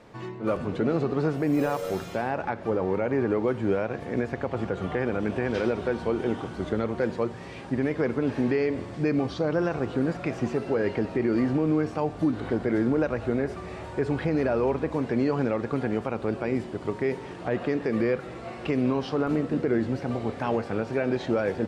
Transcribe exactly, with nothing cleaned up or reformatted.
La función de nosotros es venir a aportar, a colaborar y desde luego ayudar en esta capacitación que generalmente genera la Ruta del Sol, la construcción de la Ruta del Sol, y tiene que ver con el fin de demostrar a las regiones que sí se puede, que el periodismo no está oculto, que el periodismo de las regiones es un generador de contenido, generador de contenido para todo el país. Yo creo que hay que entender que no solamente el periodismo está en Bogotá o está en las grandes ciudades. El